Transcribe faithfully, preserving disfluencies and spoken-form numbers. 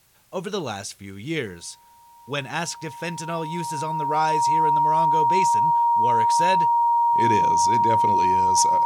over the last few years. When asked if fentanyl use is on the rise here in the Morongo Basin, Warwick said, "It is. It definitely is.